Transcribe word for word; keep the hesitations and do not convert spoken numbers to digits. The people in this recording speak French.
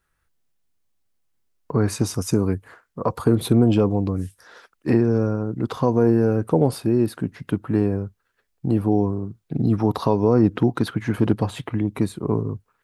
Ouais, c'est ça, c'est vrai. Après une semaine, j'ai abandonné. Et euh, le travail, euh, comment c'est? Est-ce que tu te plais euh, niveau, euh, niveau travail et tout? Qu'est-ce que tu fais de particulier? Qu'est-ce- euh,